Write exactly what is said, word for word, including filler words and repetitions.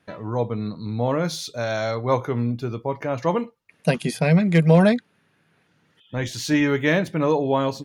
Robin Morris. Uh, welcome to the podcast, Robin. Thank you, Simon. Good morning. Nice to see you again. It's been a little while since